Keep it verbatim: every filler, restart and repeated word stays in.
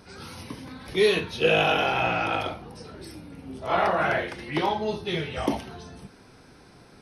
Good job. All right, we almost there, y'all.